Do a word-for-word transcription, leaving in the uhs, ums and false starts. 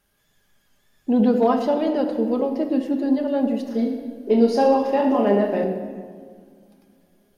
Nous devons affirmer notre volonté de soutenir l'industrie et nos savoir-faire dans la navale.